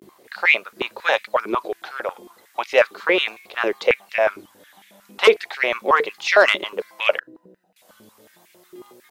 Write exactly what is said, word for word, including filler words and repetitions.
cream, but be quick or the milk will curdle. Once you have cream, you can either take, um, take the cream or you can churn it into butter.